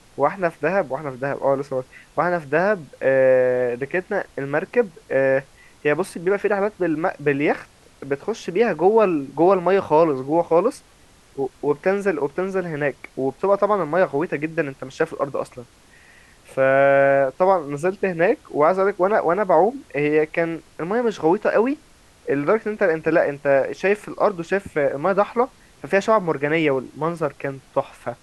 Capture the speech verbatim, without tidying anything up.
واحنا في دهب واحنا في دهب اه لسه بقول. واحنا في دهب آه ركبنا المركب. آه هي بص بيبقى في رحلات بالم... باليخت، بتخش بيها جوه ال... جوه الميه خالص، جوه خالص. و... وبتنزل وبتنزل هناك، وبتبقى طبعا الميه غويطه جدا، انت مش شايف الارض اصلا. فطبعا نزلت هناك، وعايز اقول لك وانا وانا بعوم، هي كان الميه مش غويطه قوي لدرجه ان انت انت لا انت شايف الارض وشايف الميه ضحله، ففيها شعاب مرجانيه، والمنظر كان تحفه.